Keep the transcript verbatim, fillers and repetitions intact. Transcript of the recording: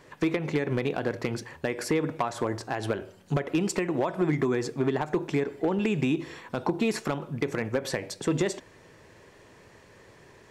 We can clear many other things like saved passwords as well. But instead what we will do is we will have to clear only the uh, cookies from different websites. So just